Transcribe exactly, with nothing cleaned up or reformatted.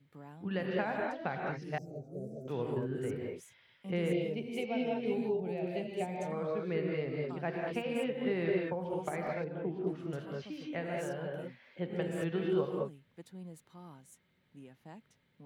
Où la takt faktisk er stor bededag. Øh, det, det var rigtig upopulært dengang også, men øh, de radikale øh, foreslog faktisk i to tusind og ti allerede, at man mødtes op.